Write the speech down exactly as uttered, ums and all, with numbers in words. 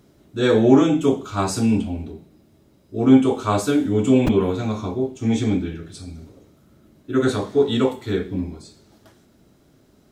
내 오른쪽 가슴 정도, 오른쪽 가슴 요 정도라고 생각하고 중심은 늘 이렇게 잡는 거야. 이렇게 잡고 이렇게 보는 거지.